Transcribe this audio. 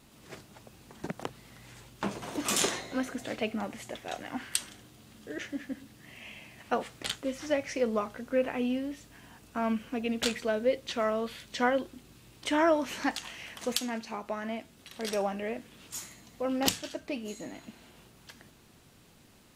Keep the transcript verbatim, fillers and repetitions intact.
I'm just gonna start taking all this stuff out now. Oh, this is actually a locker grid I use. Um, my guinea pigs love it. Charles, Char Charles will sometimes hop on it or go under it or mess with the piggies in it.